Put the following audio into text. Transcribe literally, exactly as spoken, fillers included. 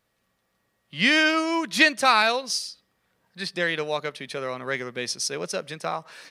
You Gentiles, I just dare you to walk up to each other on a regular basis. Say, what's up, Gentile?